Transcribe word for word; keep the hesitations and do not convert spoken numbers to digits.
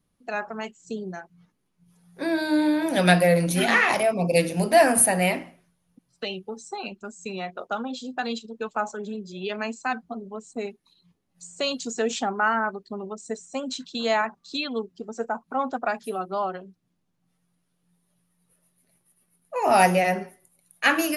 trata medicina. Hum, é uma grande área, é uma grande mudança, né? Cem por cento, assim, é totalmente diferente do que eu faço hoje em dia, mas sabe quando você sente o seu chamado, quando você sente que é aquilo, que você está pronta para aquilo agora? Olha, amiga.